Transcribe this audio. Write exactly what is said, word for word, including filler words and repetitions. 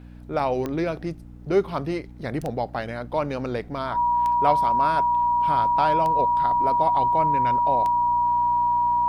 เราเลือกที่ด้วยความที่อย่างที่ผมบอกไปนะครับก้อนเนื้อมันเล็กมากเราสามารถผ่าใต้ร่องอกครับแล้วก็เอาก้อนเนื้อนั้นออก